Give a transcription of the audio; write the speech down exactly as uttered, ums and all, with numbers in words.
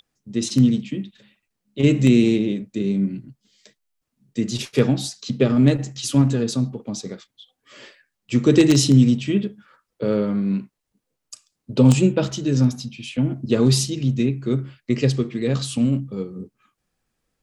des similitudes et des, des, des différences qui permettent, qui sont intéressantes pour penser la France. Du côté des similitudes, euh, dans une partie des institutions, il y a aussi l'idée que les classes populaires sont euh,